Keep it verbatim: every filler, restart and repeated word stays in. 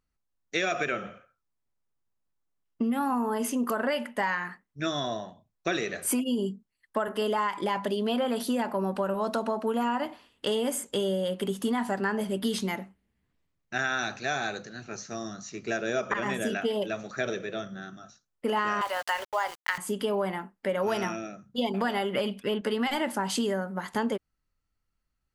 Eva Perón. No, es incorrecta. No. ¿Cuál era? Sí, porque la, la primera elegida como por voto popular es eh, Cristina Fernández de Kirchner. Ah, claro, tenés razón. Sí, claro, Eva Perón era Así la, la que, mujer de Perón, nada más. Claro. claro, tal cual. Así que bueno, pero bueno. Ah, Bien, bueno, el, el- el primer fallido, bastante.